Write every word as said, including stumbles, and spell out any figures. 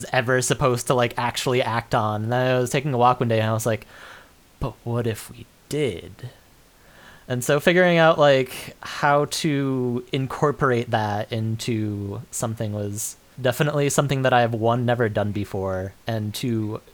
ever supposed to like actually act on. And I was taking a walk one day and I was like, but what if we did? And so figuring out like how to incorporate that into something was definitely something that I have, one, never done before, and two,